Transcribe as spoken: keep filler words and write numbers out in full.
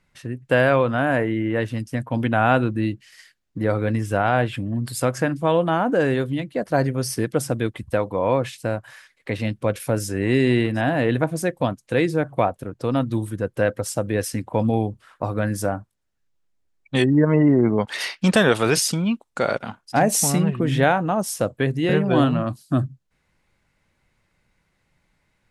de Theo, né? E a gente tinha combinado de, de organizar junto, só que você não falou nada. Eu vim aqui atrás de você para saber o que Theo gosta, o que que a gente pode fazer, né? Ele vai fazer quanto? Três ou é quatro? Eu tô na dúvida até para saber assim como organizar. E aí, amigo? Então, ele vai fazer cinco, cara. Ah, é Cinco anos, cinco né? já? Nossa, perdi aí Pois um é. ano.